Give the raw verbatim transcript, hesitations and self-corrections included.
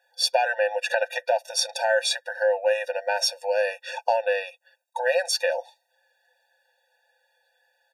Spider-Man, which kind of kicked off this entire superhero wave in a massive way on a grand scale.